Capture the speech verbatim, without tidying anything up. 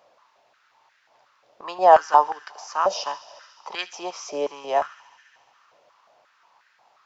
Меня зовут Саша, третья серия.